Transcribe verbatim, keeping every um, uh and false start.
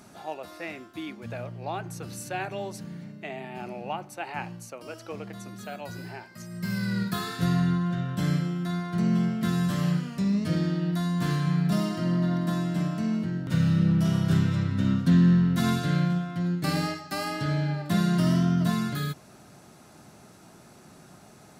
Hall of Fame be without lots of saddles and lots of hats? So let's go look at some saddles and hats.